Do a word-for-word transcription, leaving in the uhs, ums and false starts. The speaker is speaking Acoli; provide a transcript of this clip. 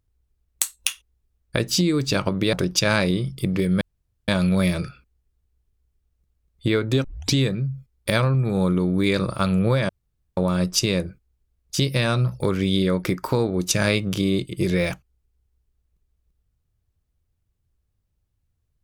Aci ocako bito cai I dwe me angwen. I odiktyen en onwongo luwil angwen wang acel ci en oryeyo kikopo caigi I rek.